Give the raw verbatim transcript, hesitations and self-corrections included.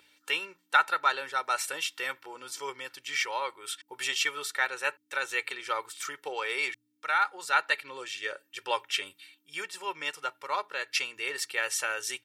tem, tá trabalhando já há bastante tempo no desenvolvimento de jogos. O objetivo dos caras é trazer aqueles jogos triplo A para usar a tecnologia de blockchain. E o desenvolvimento da própria chain deles, que é essa Z